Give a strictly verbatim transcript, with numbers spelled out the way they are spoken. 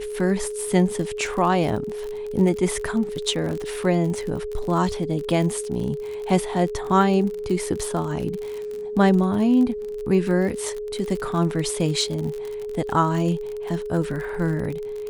first sense of triumph in the discomfiture of the friends who have plotted against me has had time to subside, my mind reverts to the conversation that I have overheard